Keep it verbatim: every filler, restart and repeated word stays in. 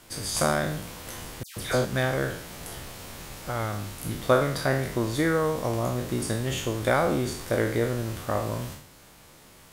It's a sign. It doesn't matter. Um, you plug in time equals zero along with these initial values that are given in the problem.